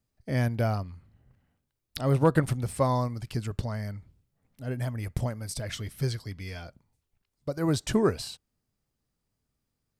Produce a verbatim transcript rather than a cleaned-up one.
And um, I was working from the phone when the kids were playing. I didn't have any appointments to actually physically be at. But there was tourists.